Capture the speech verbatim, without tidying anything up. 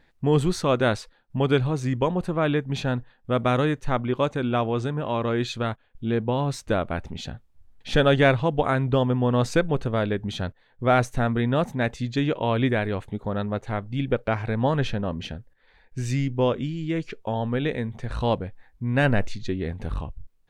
موضوع ساده است. مدل‌ها زیبا متولد میشن و برای تبلیغات لوازم آرایش و لباس دعوت میشن. شناگرها با اندام مناسب متولد میشن و از تمرینات نتیجه عالی دریافت میکنن و تبدیل به قهرمان شنا میشن. زیبایی یک عامل انتخابه، نه نتیجه انتخاب.